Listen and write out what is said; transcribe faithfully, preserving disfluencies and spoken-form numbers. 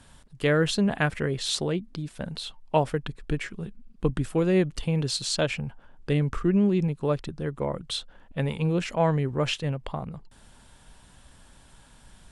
The garrison, after a slight defense, offered to capitulate, but before they obtained a cessation, they imprudently neglected their guards, and the English army rushed in upon them.